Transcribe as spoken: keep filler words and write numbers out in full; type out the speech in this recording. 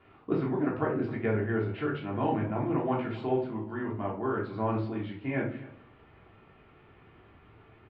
Listen, we're going to pray this together here as a church in a moment, and I'm going to want your soul to agree with my words as honestly as you can.